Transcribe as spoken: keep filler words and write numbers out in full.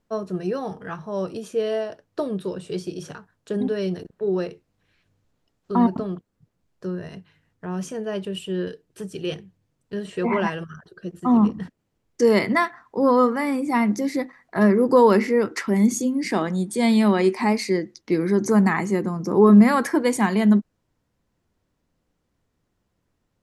哦怎么用，然后一些动作学习一下，针对哪个部位做那个哦，动作。对，然后现在就是自己练，就是学过来了嘛，就可以自己练。嗯，对，那我我问一下，就是呃，如果我是纯新手，你建议我一开始，比如说做哪些动作？我没有特别想练的。